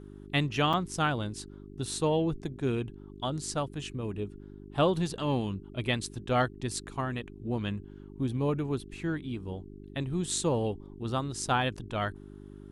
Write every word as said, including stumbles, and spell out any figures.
And John Silence, the soul with the good, unselfish motive, held his own against the dark, discarnate woman whose motive was pure evil, and whose soul was on the side of the dark